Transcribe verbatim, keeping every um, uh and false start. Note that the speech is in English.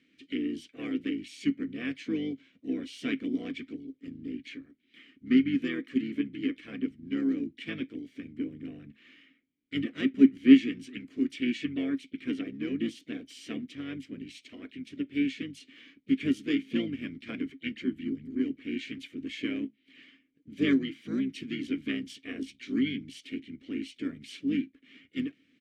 is, are they supernatural or psychological in nature? Maybe there could even be a kind of neurochemical thing going on. And I put visions in quotation marks because I noticed that sometimes when he's talking to the patients, because they film him kind of interviewing real patients for the show, they're referring to these events as dreams taking place during sleep. And